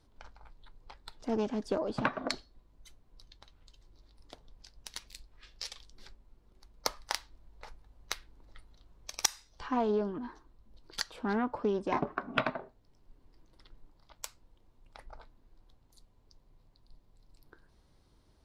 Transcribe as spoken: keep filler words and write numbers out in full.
再给它搅一下。太硬了，全是盔甲。